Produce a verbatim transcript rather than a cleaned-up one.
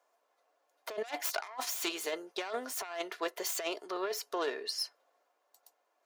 The next off-season, Young signed with the Saint Louis Blues.